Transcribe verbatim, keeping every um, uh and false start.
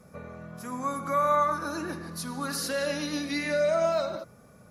To a God, to a Savior.